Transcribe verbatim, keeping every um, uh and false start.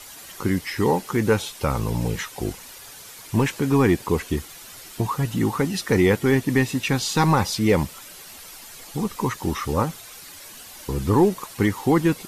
крючок и достану мышку. Мышка говорит кошке: «Уходи, уходи скорее, а то я тебя сейчас сама съем». Вот кошка ушла. Вдруг приходит